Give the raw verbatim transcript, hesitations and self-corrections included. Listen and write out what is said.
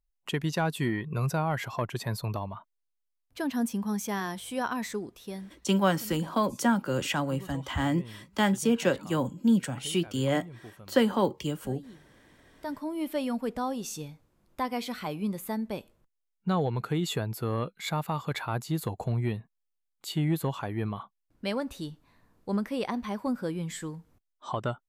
这批家具能在二十号之前送到吗？正常情况下需要二十五天。尽管随后价格稍微反弹，但接着又逆转续跌，最后跌幅。但空运费用会高一些，大概是海运的三倍。那我们可以选择沙发和茶几走空运，其余走海运吗？没问题，我们可以安排混合运输。好的。